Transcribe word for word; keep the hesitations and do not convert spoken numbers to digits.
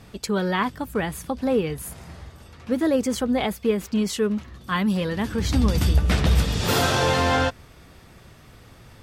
to a lack of rest for players. With the latest from the S B S Newsroom, I'm Helena Krishnamurthy.